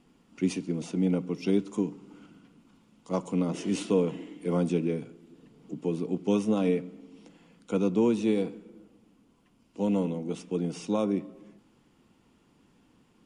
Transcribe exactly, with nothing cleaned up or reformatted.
Prisjetimo se mi na početku kako nas isto evanđelje upoznaje kada dođe ponovno Gospodin slavi